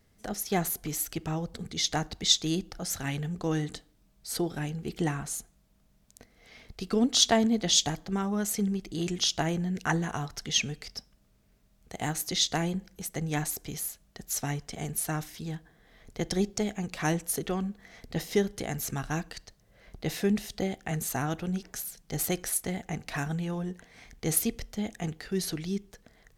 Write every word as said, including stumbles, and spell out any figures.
aus Jaspis gebaut und die Stadt besteht aus reinem Gold, so rein wie Glas. Die Grundsteine der Stadtmauer sind mit Edelsteinen aller Art geschmückt. Der erste Stein ist ein Jaspis, der zweite ein Saphir, der dritte ein Chalcedon, der vierte ein Smaragd, der fünfte ein Sardonyx, der sechste ein Karneol, der siebte ein Chrysolith,